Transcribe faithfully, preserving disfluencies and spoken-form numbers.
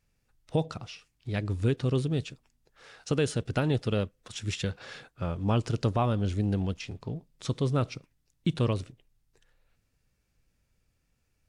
Pokaż, jak wy to rozumiecie. Zadaj sobie pytanie, które oczywiście maltretowałem już w innym odcinku. Co to znaczy? I to rozwiń.